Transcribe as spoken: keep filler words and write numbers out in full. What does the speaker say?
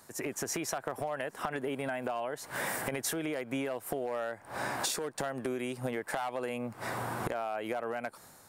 It's, it's a Seasucker Hornet, one hundred eighty-nine dollars, and it's really ideal for short-term duty when you're traveling. Uh, you got to rent a